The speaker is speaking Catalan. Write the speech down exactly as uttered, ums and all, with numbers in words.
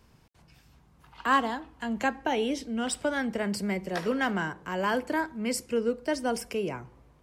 Ara, en cap país no es poden transmetre d'una mà a l'altra més productes dels que hi ha.